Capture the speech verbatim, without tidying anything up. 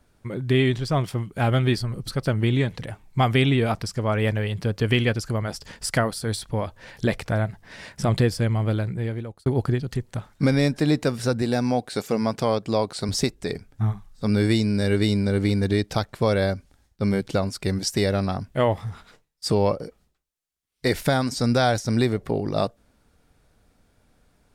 Det är ju intressant, för även vi som uppskattar vill ju inte det. Man vill ju att det ska vara genuint, och jag vill ju att det ska vara mest scousers på läktaren. Samtidigt så är man väl en, jag vill också åka dit och titta. Men det är inte lite av så dilemma också, för om man tar ett lag som City, ja. som nu vinner och vinner och vinner, det är tack vare de utländska investerarna. Ja. Så är fansen där som Liverpool att